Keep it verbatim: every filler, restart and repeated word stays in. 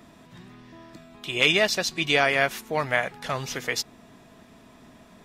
The A S S P D I F format comes with a